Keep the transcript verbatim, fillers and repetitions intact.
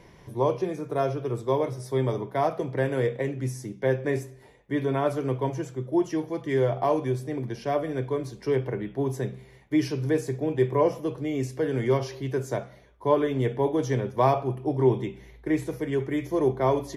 Zločin je zatražio da razgovara sa svojim advokatom, preneo je N B C. petnaest video nadzor na komšijskoj kući uhvatio je audio snimak dešavanja na kojem se čuje prvi pucanj. Više od dve sekunde je prošlo dok nije ispaljeno još hitaca. Colin je pogođena dva put u grudi. Christopher je u pritvoru u kauciji